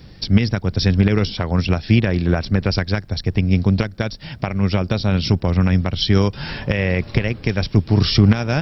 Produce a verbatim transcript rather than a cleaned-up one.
més de quatre-cents mil euros segons la Fira i les metres exactes que tinguin contractats, per nosaltres ens suposa una inversió, eh, crec que desproporcionada